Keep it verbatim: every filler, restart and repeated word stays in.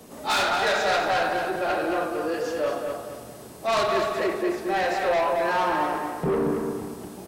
I guess I've had just about enough of this stuff. I'll just take this mask off now.